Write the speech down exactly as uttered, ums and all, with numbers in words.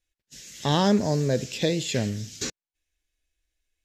I'm on medication.